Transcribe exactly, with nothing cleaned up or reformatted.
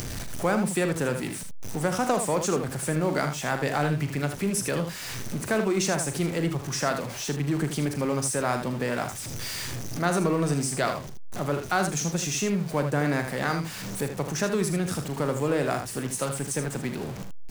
הוא היה מופיע בתל אביב. ובאחת ההופעות שלו בקפה נוגה, שהיה באלנבי פינת פינסקר, נתקל בו איש העסקים אלי פפושדו, שבדיוק הקים את מלון הסלע האדום באילת. מאז המלון הזה נסגר, אבל אז בשנות ה-שישים הוא עדיין היה קיים, ופפושדו הזמין את חתוקה לבוא לאילת ולהצטרף לצוות הבידור.